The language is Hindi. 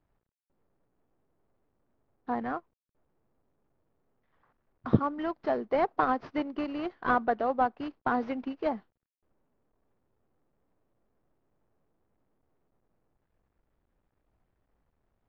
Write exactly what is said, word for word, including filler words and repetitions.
है ना। हम लोग चलते हैं पाँच दिन के लिए, आप बताओ बाकी पाँच दिन ठीक है?